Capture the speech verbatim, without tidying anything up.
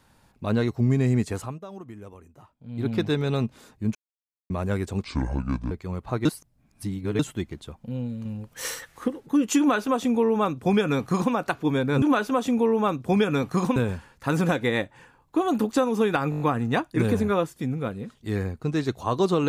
만약에 국민의힘이 제삼 당으로 밀려버린다. 음. 이렇게 되면은 윤 만약에 정치를 하게 될 경우에 파괴 이걸 수도 있겠죠. 음, 그, 그 지금 말씀하신 걸로만 보면은 그것만 딱 보면은 지금 말씀하신 걸로만 보면은 그건 네. 단순하게 그러면 독자 노선이 나은 거 아니냐 이렇게 네. 생각할 수도 있는 거 아니에요? 예. 근데 이제 과거 전례